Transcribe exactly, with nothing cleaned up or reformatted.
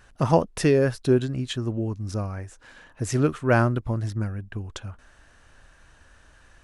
A hot tear stood in each of the warden's eyes as he looked round upon his married daughter.